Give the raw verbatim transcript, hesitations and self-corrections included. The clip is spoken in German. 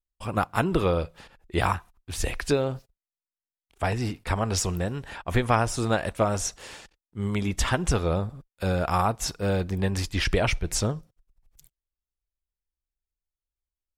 eine andere, ja, Sekte, weiß ich, kann man das so nennen? Auf jeden Fall hast du so eine etwas militantere äh, Art, äh, die nennen sich die Speerspitze.